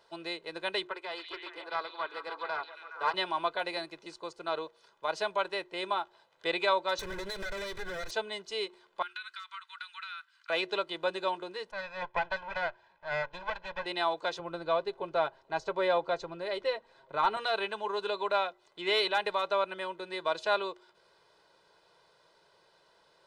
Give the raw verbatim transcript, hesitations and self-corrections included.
ఉంది. ఎందుకంటే ఇప్పటికే ఐకేపీ కేంద్రాలకు వాటి దగ్గర కూడా ధాన్యం అమ్మకానికి తీసుకొస్తున్నారు. వర్షం పడితే తేమ పెరిగే అవకాశం ఉంటుంది. మరోవైపు వర్షం నుంచి పంటను కాపాడుకోవడం కూడా రైతులకు ఇబ్బందిగా ఉంటుంది. పంటలు కూడా దిగుబడి దెబ్బతినే అవకాశం ఉంటుంది కాబట్టి కొంత నష్టపోయే అవకాశం ఉంది. అయితే రానున్న రెండు మూడు రోజులు కూడా ఇదే ఇలాంటి వాతావరణమే ఉంటుంది. వర్షాలు